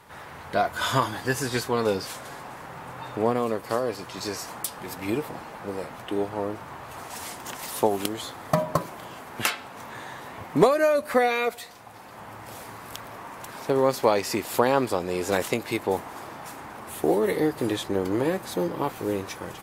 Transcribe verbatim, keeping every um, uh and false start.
dot com. This is just one of those one owner cars that you just, it's beautiful. Look at that dual horn folders. Motocraft. So every once in a while you see Frams on these, and I think people, Ford air conditioner maximum operating charge.